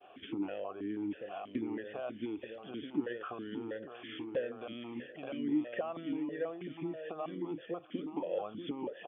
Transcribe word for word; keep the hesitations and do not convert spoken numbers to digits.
personality and, you know, he's had just, just great career. And, and um, you know, he's kind of, you know, he's, he's synonymous with football. And so,